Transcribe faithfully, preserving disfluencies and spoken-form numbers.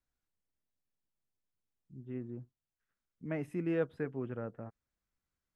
जी जी। मैं इसीलिए आपसे पूछ रहा था।